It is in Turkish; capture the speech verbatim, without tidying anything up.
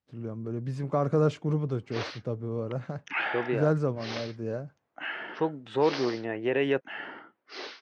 hatırlıyorum böyle. Bizim arkadaş grubu da coştu tabii o ara. Tabii ya. Güzel zamanlardı ya. Çok zor bir oyun ya. Yere yat